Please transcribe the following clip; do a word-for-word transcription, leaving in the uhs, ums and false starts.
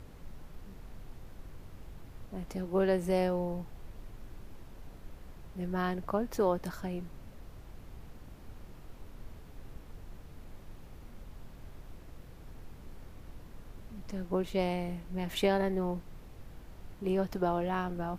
התרגול הזה הוא למען כל צורות החיים. תרגול שמאפשר לנו להיות בעולם